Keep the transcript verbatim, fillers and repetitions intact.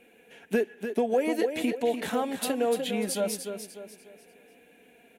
that the way that people come to know Jesus